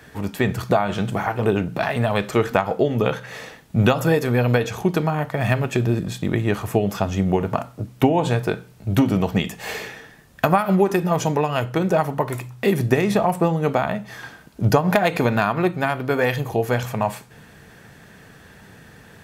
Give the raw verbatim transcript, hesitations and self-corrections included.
Voor de twintigduizend waren er dus bijna weer terug daaronder. Dat weten we weer een beetje goed te maken. Hemmertje dus die we hier gevormd gaan zien worden. Maar doorzetten doet het nog niet. En waarom wordt dit nou zo'n belangrijk punt? Daarvoor pak ik even deze afbeelding erbij. Dan kijken we namelijk naar de beweging grofweg vanaf